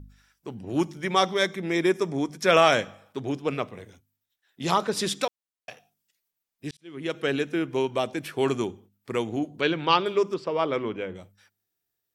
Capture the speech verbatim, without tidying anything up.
तो भूत दिमाग में है कि मेरे तो भूत चढ़ा है तो भूत बनना पड़ेगा, यहाँ का सिस्टम है। इसलिए भैया पहले तो बातें छोड़ दो, प्रभु पहले मान लो तो सवाल हल हो जाएगा।